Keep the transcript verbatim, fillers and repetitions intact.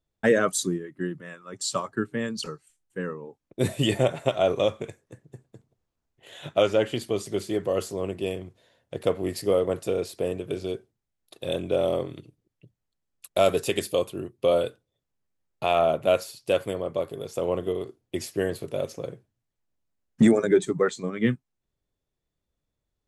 I absolutely agree, man. Like soccer fans are feral. Yeah, I love it. I was actually supposed to go see a Barcelona game a couple weeks ago. I went to Spain to visit, and um, uh, the tickets fell through. But uh, that's definitely on my bucket list. I want to go experience what that's like. You want to go to a Barcelona game?